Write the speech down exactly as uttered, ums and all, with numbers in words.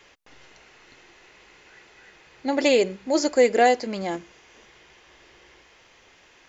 ну блин музыка играет у меня